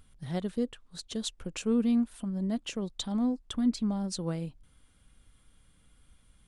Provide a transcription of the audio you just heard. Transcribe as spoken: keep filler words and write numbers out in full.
The head of it was just protruding from the natural tunnel twenty miles away.